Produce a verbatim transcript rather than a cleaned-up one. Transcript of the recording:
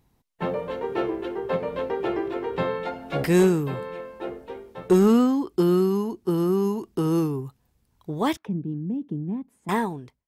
Goo. Ooh, ooh, ooh, ooh. What can be making that sound?